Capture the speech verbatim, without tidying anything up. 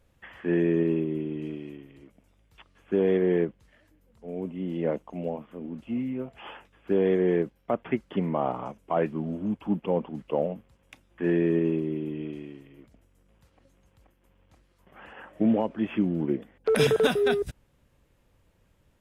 c'est, c'est, on dit, comment ça vous dire, c'est Patrick qui m'a parlé de vous tout le temps, tout le temps. C'est, vous me rappelez si vous voulez.